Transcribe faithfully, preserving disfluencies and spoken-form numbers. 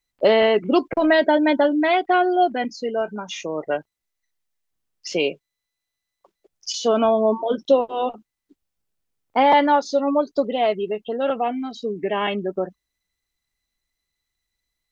Eh, gruppo metal, metal, metal, penso i Lorna Shore. Sì, sono molto... Eh no, sono molto grevi perché loro vanno sul grind. cor-